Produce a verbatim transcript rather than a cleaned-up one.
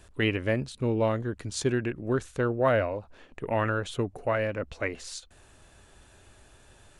Great events no longer considered it worth their while to honor so quiet a place.